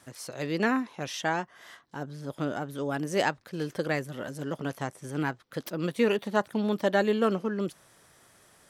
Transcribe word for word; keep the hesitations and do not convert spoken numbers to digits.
ስዕቢና ሕርሻ ኣብዚ እዋን እዚ ኣብ ክልል ትግራይ ዝረአ ዘሎ ኩነታት ዝናብ ክጥምት እዩ ርእቶታት ከምውን ተዳልዩሎ ንኩሉም